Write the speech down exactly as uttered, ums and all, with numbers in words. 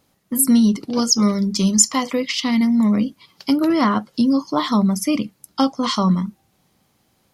Smith was born James Patrick Shannon Murray and grew up in Oklahoma City, Oklahoma.